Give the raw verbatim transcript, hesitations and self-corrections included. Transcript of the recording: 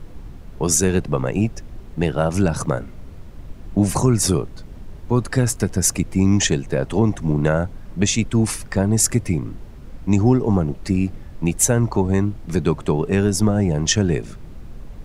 עוזרת במאית מירב לחמן. ובכל זאת, פודקאסט התסקיטים של תיאטרון תמונה בשיתוף כאן הסקטים. ניהול אומנותי ניצן כהן ודוקטור ארז מעיין שלב.